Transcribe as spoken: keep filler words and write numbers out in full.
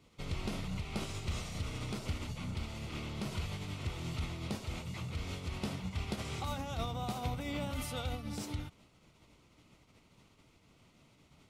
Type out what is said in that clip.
I have all the answers.